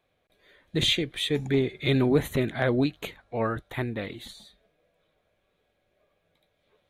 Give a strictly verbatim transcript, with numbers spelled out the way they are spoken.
The ship should be in within a week or ten days.